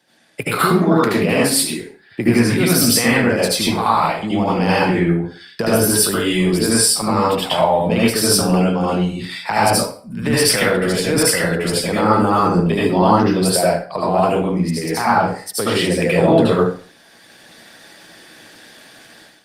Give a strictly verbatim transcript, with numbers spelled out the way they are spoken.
it could work against you. Because if you have some standard that's too high, you want a man who does this for you, is this amount tall, makes this amount of money, has this characteristic, this characteristic, and on and on, the big laundry list that a lot of women these days have, especially as they get older.